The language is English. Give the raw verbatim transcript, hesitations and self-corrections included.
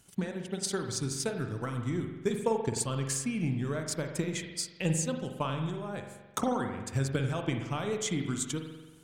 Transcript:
management services centered around you. They focus on exceeding your expectations and simplifying your life. Corient has been helping high achievers just